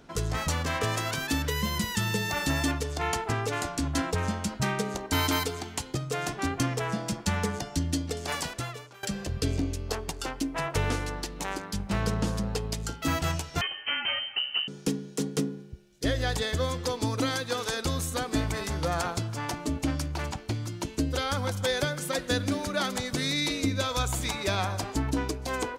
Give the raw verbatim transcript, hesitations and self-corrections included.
Ella llegó como un rayo de luz a mi vida, trajo esperanza y ternura a mi vida vacía.